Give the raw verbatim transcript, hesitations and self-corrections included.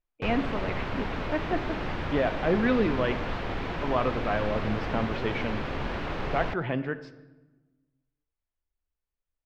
Ancillary. Yeah, I really liked a lot of the dialogue in this conversation. Doctor Hendricks